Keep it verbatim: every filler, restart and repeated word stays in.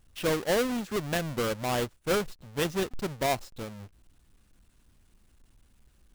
shall always remember my first visit to Boston.